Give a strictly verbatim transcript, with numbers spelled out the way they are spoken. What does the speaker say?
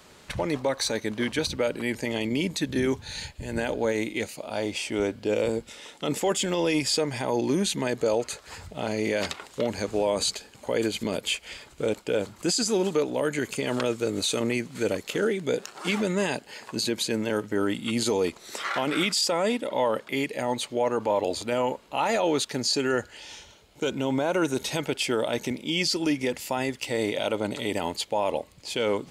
twenty bucks I can do just about anything I need to do, and that way if I should uh, unfortunately somehow lose my belt, I uh, won't have lost quite as much. But uh, this is a little bit larger camera than the Sony that I carry, but even that zips in there very easily. On each side are eight ounce water bottles. Now I always consider that no matter the temperature, I can easily get five K out of an eight ounce bottle. So